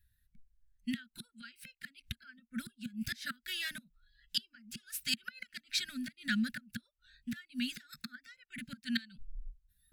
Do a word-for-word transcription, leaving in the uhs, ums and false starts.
నాకు wifi connect కానప్పుడు ఎంత షాక్ అయ్యానో. ఈ మధ్య స్థిరమైన కనెక్షన్ ఉందని నమ్మకంతో దాని మీద ఆధారపడిపోతున్నాను.